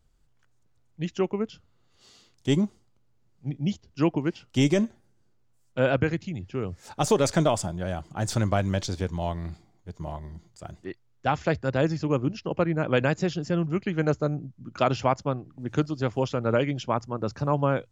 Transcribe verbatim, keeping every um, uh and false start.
Nicht Djokovic. Gegen? N- nicht Djokovic. Gegen? Äh, Berrettini, Entschuldigung. Achso, das könnte auch sein, ja, ja. Eins von den beiden Matches wird morgen, wird morgen sein. Darf vielleicht Nadal sich sogar wünschen, ob er die Night, weil Night Session ist ja nun wirklich, wenn das dann, gerade Schwarzmann, wir können es uns ja vorstellen, Nadal gegen Schwarzmann, das kann auch mal